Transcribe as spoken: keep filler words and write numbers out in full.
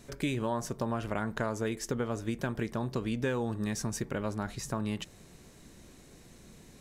Všetkých, volám sa Tomáš Vránka, za X T B vás vítam pri tomto videu. Dnes som si pre vás nachystal niečo